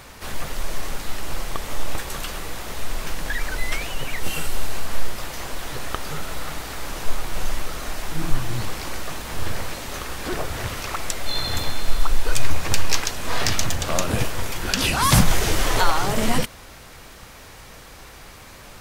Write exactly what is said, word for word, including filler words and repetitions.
あれ